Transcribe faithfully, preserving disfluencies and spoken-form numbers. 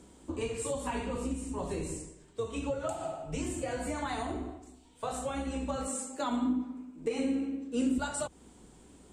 Exocytosis process. তো কি করলো, this calcium ion first point impulse come, then influx